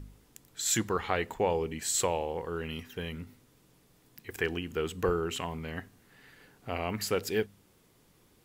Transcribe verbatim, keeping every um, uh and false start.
super high quality saw or anything if they leave those burrs on there. Um, so that's it.